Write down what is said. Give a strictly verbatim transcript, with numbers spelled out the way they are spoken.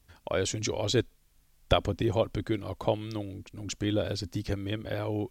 Og jeg synes jo også, at der på det hold begynder at komme nogle, nogle spillere. Altså Dika Mem er jo